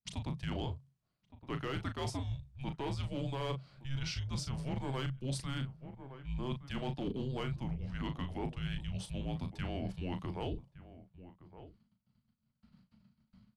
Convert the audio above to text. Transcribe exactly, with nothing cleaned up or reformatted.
щататила. Така и така съм на тази вълна и реших да се върна най-после на темата онлайн търговия, каквато е и основната тема в моя канал.